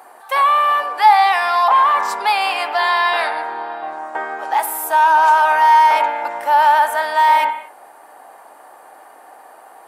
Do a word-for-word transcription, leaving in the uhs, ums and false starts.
Stand there and watch me burn. Well, that's alright, because I like